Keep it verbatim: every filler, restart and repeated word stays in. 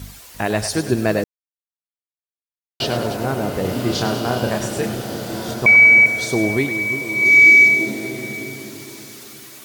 à la suite d'une maladie. Des changements dans ta vie, des changements drastiques qui t'ont sauvé.